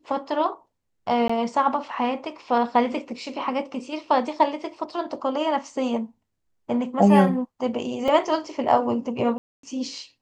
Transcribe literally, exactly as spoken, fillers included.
فترة آه صعبة في حياتك، فخلتك تكشفي حاجات كتير، فدي خلتك فترة انتقالية نفسيا، انك ايوه. مثلا تبقي زي ما انت قلتي في الاول، تبقي ما بتنسيش.